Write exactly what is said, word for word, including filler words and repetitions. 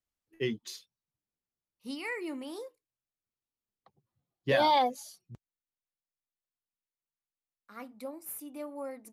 Eight. Here, you mean? Yeah. Yes. I don't see the words